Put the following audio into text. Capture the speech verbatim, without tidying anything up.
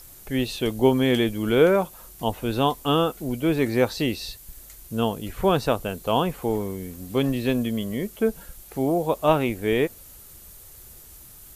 puisse gommer les douleurs en faisant un ou deux exercices. Non, il faut un certain temps, il faut une bonne dizaine de minutes pour arriver